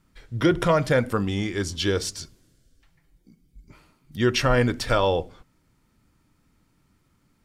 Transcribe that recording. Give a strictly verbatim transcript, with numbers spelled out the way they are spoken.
Good content for me is just, you're trying to tell